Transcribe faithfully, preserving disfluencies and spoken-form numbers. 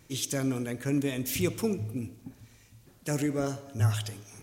ich dann, und dann können wir in vier Punkten darüber nachdenken.